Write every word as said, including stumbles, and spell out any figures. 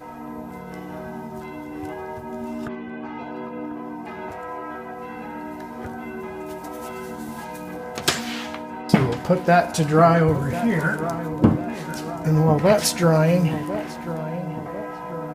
So we'll put that to dry over here. And while that's drying,